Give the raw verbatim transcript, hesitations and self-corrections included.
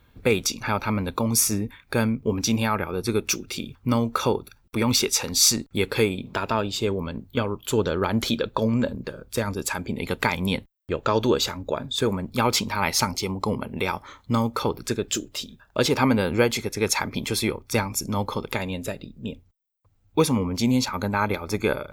背景，还有他们的公司，跟我们今天要聊的这个主题 No Code， 不用写程式也可以达到一些我们要做的软体的功能的这样子产品的一个概念，有高度的相关，所以我们邀请他来上节目跟我们聊 No Code 这个主题，而且他们的 Regic 这个产品就是有这样子 No Code 的概念在里面。为什么我们今天想要跟大家聊这个